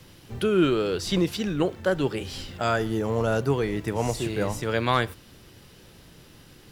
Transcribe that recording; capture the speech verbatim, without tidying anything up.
Deux euh, cinéphiles l'ont adoré. Ah, il est, on l'a adoré, il était vraiment c'est, super. C'est vraiment...